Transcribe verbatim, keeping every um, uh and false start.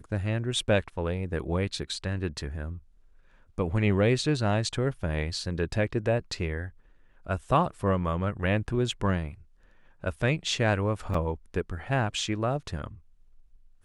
the hand respectfully that Waits extended to him, but when he raised his eyes to her face and detected that tear, a thought for a moment ran through his brain, a faint shadow of hope that perhaps she loved him.